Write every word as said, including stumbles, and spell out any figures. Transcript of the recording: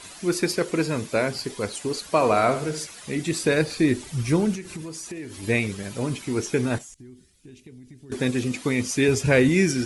que você se apresentasse com as suas palavras e dissesse de onde que você vem, né? De onde que você nasceu. Eu acho que é muito importante a gente conhecer as raízes